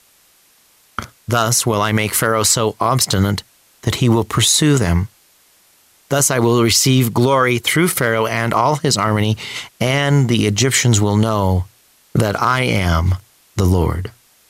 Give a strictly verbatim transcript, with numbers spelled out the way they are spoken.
Thus will I make Pharaoh so obstinate that he will pursue them. Thus I will receive glory through Pharaoh and all his army, and the Egyptians will know that I am the Lord.